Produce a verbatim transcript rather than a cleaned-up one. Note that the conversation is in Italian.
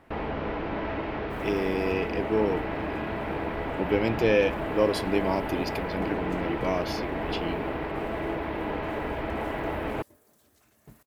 E, e boh, ovviamente loro sono dei matti, rischiano sempre con numeri bassi, come cinque.